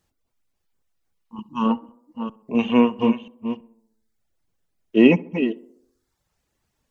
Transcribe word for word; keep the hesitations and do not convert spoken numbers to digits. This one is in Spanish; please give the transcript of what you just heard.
Ujú, ujú, ujú, ujú. Sí, y